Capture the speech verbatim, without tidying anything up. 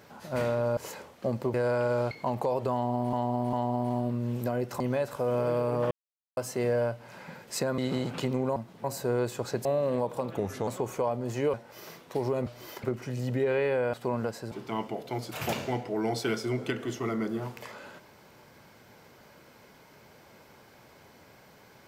Euh, on peut euh, encore dans, dans les trente mètres, euh, c'est euh, un qui, qui nous lance euh, sur cette saison. On va prendre confiance au fur et à mesure pour jouer un peu plus libéré euh, tout au long de la saison. C'était important ces trois points pour lancer la saison, quelle que soit la manière.